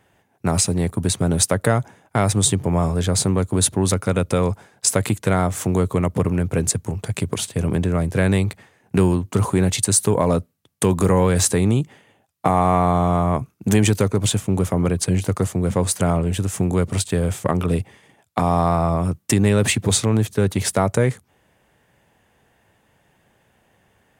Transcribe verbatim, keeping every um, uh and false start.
následně jakoby s jménem Staka a já jsem s ním pomáhal, takže já jsem byl jakoby spoluzakladatel Staky, která funguje jako na podobném principu, taky prostě jenom individuální trénink, jdou trochu jinačí cestou, ale to gro je stejný a vím, že to takhle prostě funguje v Americe, vím, že to takhle funguje v Austrálii, vím, že to funguje prostě v Anglii a ty nejlepší posilovny v těch státech